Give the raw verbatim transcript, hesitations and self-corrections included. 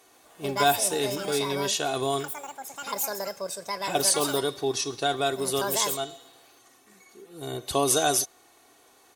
این بحث احیای نیمه شعبان هر سال داره پرشورتر برگزار, هر سال داره پرشورتر برگزار میشه. من تازه از